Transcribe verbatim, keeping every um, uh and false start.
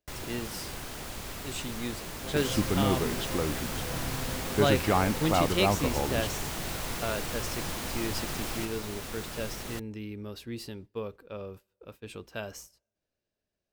is is she using? Supernova um, explosions. There's like, a giant cloud of alcohol. When she takes these tests, uh, test sixty-two to sixty-three, those are the first tests in the most recent book of official tests.